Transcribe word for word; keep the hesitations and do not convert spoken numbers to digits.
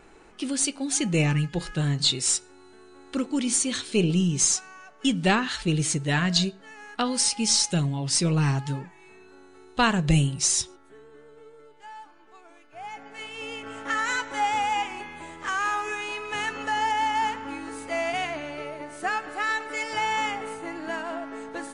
que você considera importantes. Procure ser feliz e dar felicidade aos que estão ao seu lado. Parabéns!